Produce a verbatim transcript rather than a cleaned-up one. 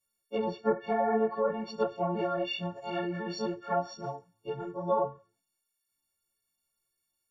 It was prepared according to the formulation that you received personally, given below.